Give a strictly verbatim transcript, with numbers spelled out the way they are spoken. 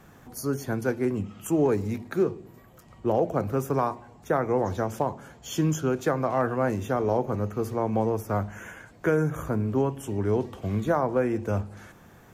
之前再给你做一个老款特斯拉价格往下放，新车降到二十万以下，老款的特斯拉 Model 三，跟很多主流同价位的